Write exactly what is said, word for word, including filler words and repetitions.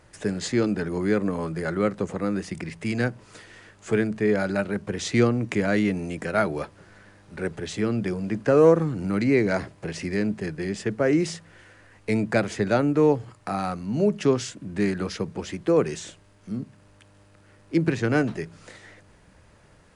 Extensión del gobierno de Alberto Fernández y Cristina frente a la represión que hay en Nicaragua. Represión de un dictador, Noriega, presidente de ese país, encarcelando a muchos de los opositores. ¿Mm? Impresionante.